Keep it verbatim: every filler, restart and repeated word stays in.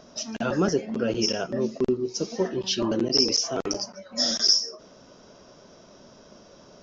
Abamaze kurahira ni ukubibutsa ko inshingano ari ibisanzwe